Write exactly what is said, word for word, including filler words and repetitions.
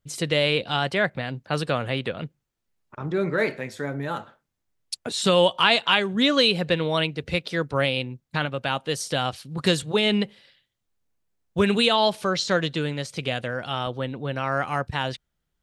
today. Uh, Derek, man, how's it going? How you doing? I'm doing great. Thanks for having me on. So I, I really have been wanting to pick your brain kind of about this stuff because when, when we all first started doing this together, uh, when, when our, our paths